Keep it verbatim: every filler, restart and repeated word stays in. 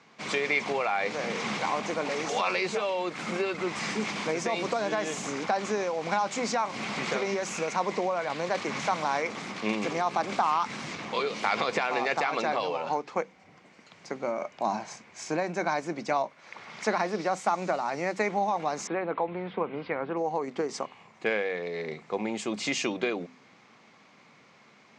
追猎过来。对，然后这个雷兽，哇，雷兽这这雷兽不断的在死，但是我们看到巨象这边也死的差不多了，两边在顶上来，嗯，这边要反打。哦呦，打到家人家家门口了，往后退。这个哇，史莱这个还是比较，这个还是比较伤的啦，因为这一波换完史莱的工兵数很明显的是落后于对手。对，工兵数七十五对五。